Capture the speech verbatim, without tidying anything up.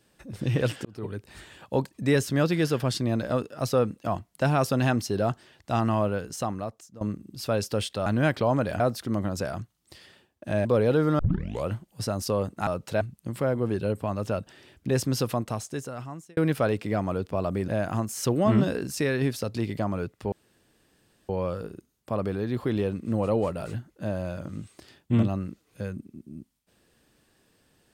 Helt otroligt. Och det som jag tycker är så fascinerande, alltså, ja, det här är alltså en hemsida där han har samlat de Sveriges största, nu är jag klar med det, här skulle man kunna säga. Eh, började väl med år och sen så, nej, trä, nu får jag gå vidare på andra träd. Men det som är så fantastiskt, han ser ungefär lika gammal ut på alla bilder. Eh, hans son mm. ser hyfsat lika gammal ut på, på, på alla bilder. Det skiljer några år där. Eh, mm. mellan... Eh,